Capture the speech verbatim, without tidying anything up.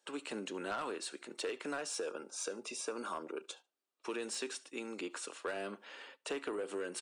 What we can do now is we can take an i seven seventy-seven hundred, put in sixteen gigs of RAM, take a reference